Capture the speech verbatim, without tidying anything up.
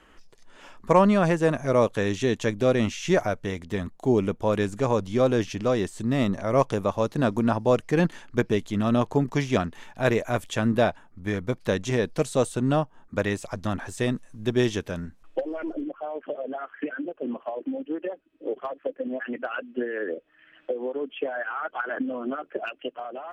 پرانیا هزن عراق جه چکدارن شیعه پیک دن کو لپارزگه ها دیال جلای سنین عراق و هاتنه گنهبار کرن به پیکینانا کم کجیان اری اف چنده به ببتا جه ترسا سنه بريز عدنان حسين دبيجة. والله المخاوف لا أخفي عنك المخاوف موجودة وخاصة يعني بعد ورود شائعات على أنه هناك اعتقالات.